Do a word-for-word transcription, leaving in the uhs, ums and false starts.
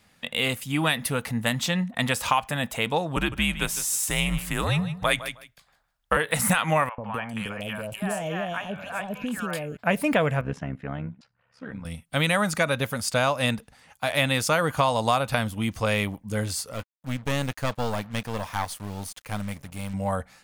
If you went to a convention and just hopped in a table, would it be the same feeling? Like, or it's not more of a blind feeling? I guess. Yeah, yeah, yeah. I, I, I think you're right. I think I would have the same feeling. Certainly. I mean, everyone's got a different style, and and as I recall, a lot of times we play. There's a, we bend a couple, like make a little house rules to kind of make the game more